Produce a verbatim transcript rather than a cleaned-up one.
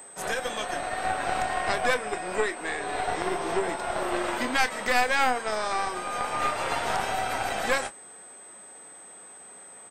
How's Devin looking? Uh, Devin looking great, man. He looking great. He knocked the guy down. Uh,